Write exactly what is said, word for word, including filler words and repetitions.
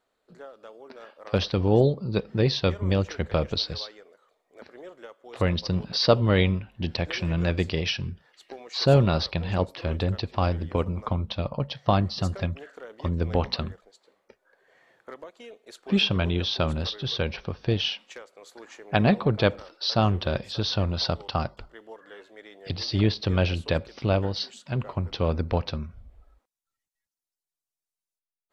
First of all, th they serve military purposes. For instance, submarine detection and navigation. Sonars can help to identify the bottom contour or to find something on the bottom. Fishermen use sonars to search for fish. An echo depth sounder is a sonar subtype. It is used to measure depth levels and contour the bottom.